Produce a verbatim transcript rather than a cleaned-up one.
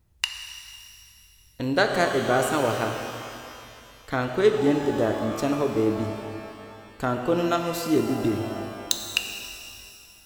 Ndaka ebaasa wɔ ha. Kanko ebien deda nkyɛn hɔ baabi. Kanko no n'ahosuo yɛ bibire.